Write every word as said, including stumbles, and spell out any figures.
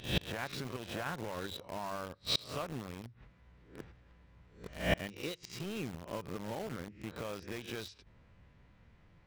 Jacksonville Jaguars are suddenly an it team of the moment because they just